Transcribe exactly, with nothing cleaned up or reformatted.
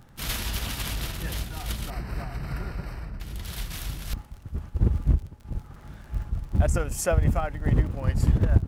Yes, stop, stop, stop. That's those seventy-five degree dew points. Yeah.